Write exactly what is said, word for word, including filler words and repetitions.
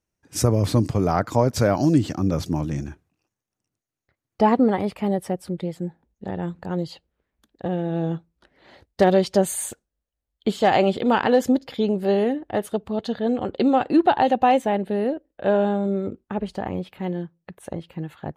Ist aber auf so einem Polarkreuzer ja auch nicht anders, Marlene. Da hat man eigentlich keine Zeit zum Lesen. Leider gar nicht. Äh, dadurch, dass ich ja eigentlich immer alles mitkriegen will als Reporterin und immer überall dabei sein will, ähm, habe ich da eigentlich keine, gibt es eigentlich keine Freizeit.